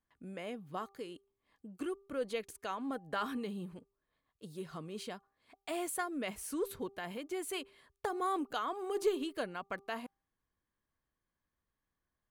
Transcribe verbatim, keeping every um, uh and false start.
میں واقعی group projects کا مداح نہیں ہوں۔ یہ ہمیشہ ایسا محسوس ہوتا ہے جیسے تمام کام مجھے ہی کرنا پڑتا ہے۔